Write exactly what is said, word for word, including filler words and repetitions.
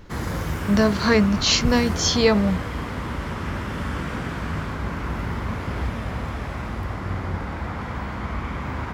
давай начинай тему